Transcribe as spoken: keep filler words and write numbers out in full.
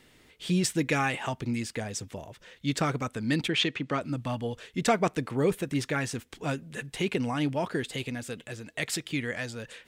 He's the guy helping these guys evolve. You talk about the mentorship he brought in the bubble. You talk about the growth that these guys have uh, taken. Lonnie Walker has taken as a as an executor, as a